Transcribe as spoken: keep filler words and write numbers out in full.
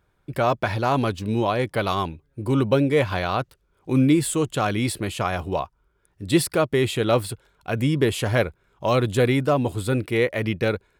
کا پہلا مجموعۂ کلام گلبنگِ حیات انیس سو چالیس میں شائع ہوا جس کا پیش لفظ ادیبِ شہر اور جریدہ مخزن کے ایڈیٹر